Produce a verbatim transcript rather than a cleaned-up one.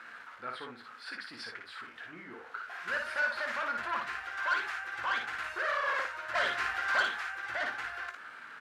That's on sixty-second Street, New York. Let's have some fun and fun! Fight! Fight!